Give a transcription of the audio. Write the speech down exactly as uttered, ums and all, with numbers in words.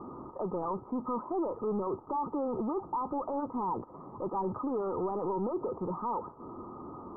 A bill to prohibit remote stalking with Apple AirTags. It's unclear when it will make it to the House.